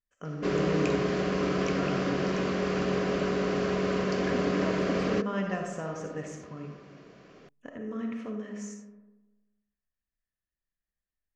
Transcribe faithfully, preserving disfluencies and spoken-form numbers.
And to remind ourselves at this point that in mindfulness,